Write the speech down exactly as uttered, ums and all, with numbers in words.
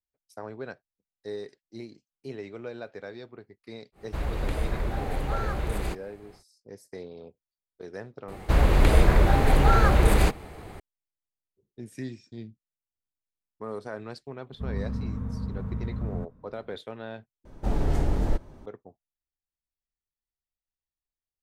Está muy buena. Eh, y, y le digo lo de la terapia porque es que el tipo también tiene como varias actividades, este, pues dentro, ¿no? Y sí, sí. Bueno, o sea, no es como una personalidad, sí, sino que tiene como otra persona, cuerpo.